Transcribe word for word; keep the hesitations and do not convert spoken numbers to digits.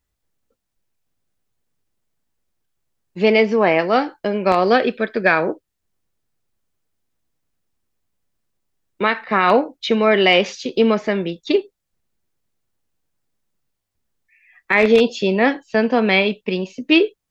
Venezuela, Angola e Portugal, Macau, Timor-Leste e Moçambique, Argentina, São Tomé e Príncipe